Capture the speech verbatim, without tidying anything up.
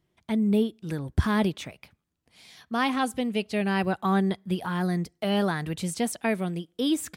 A neat little party trick. My husband Victor and I were on the island Öland, which is just over on the east